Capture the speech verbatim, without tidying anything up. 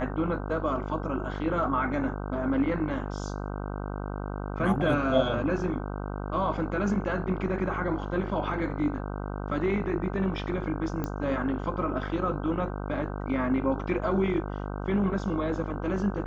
الدونت ده بقى الفترة الأخيرة معجنة، بقى مليان ناس. فأنت معقولة. لازم اه فأنت لازم تقدم كده كده حاجة مختلفة وحاجة جديدة. فدي دي, دي تاني مشكلة في البيزنس ده، يعني الفترة الأخيرة الدونت بقت يعني بقوا كتير قوي، فينهم ناس مميزة، فأنت لازم